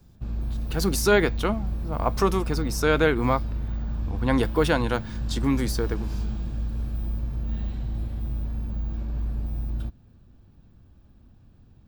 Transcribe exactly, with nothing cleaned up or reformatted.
계속 있어야겠죠. 그래서 앞으로도 계속 있어야 될 음악, 뭐 그냥 옛 것이 아니라 지금도 있어야 되고.